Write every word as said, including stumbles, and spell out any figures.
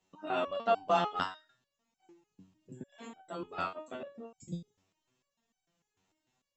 Uh, matamba ka. Matamba ka pala to.